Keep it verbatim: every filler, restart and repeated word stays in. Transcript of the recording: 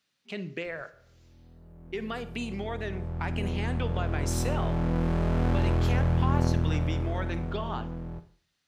can bear. It might be more than I can handle by myself, but it can't possibly be more than God.